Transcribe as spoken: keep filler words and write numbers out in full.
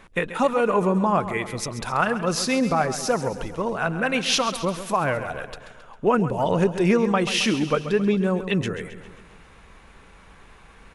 It hovered over Margate for some time, was seen by several people, and many shots were fired at it. One ball hit the heel of my shoe but did me no injury.